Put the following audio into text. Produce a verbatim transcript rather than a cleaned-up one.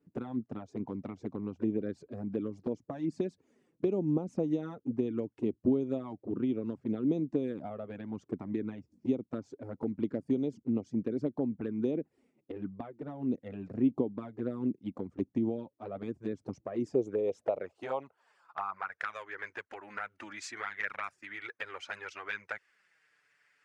Trump tras encontrarse con los líderes eh, de los dos países. Pero más allá de lo que pueda ocurrir o no finalmente, ahora veremos que también hay ciertas uh, complicaciones, nos interesa comprender el background, el rico background y conflictivo a la vez de estos países, de esta región, uh, marcada obviamente por una durísima guerra civil en los años noventa.